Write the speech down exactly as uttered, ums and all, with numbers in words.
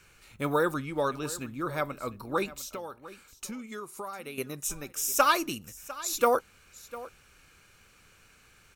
And wherever you are listening, you're having a great start to your Friday, and it's an exciting start.